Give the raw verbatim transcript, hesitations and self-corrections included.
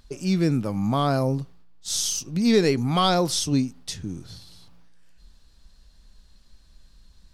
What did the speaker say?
even the mild, even a mild sweet tooth.